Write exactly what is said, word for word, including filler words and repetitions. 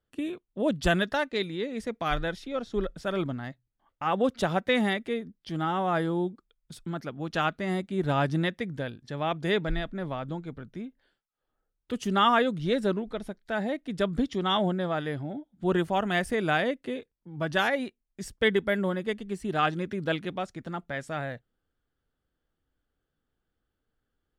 कि वो जनता के लिए इसे पारदर्शी और सरल बनाए। आ, वो चाहते हैं कि चुनाव आयोग मतलब वो चाहते हैं कि राजनीतिक दल जवाबदेह बने अपने वादों के प्रति। तो चुनाव आयोग ये जरूर कर सकता है कि जब भी चुनाव होने वाले हों वो रिफॉर्म ऐसे लाए कि बजाय इस पे डिपेंड होने के कि किसी राजनीतिक दल के पास कितना पैसा है,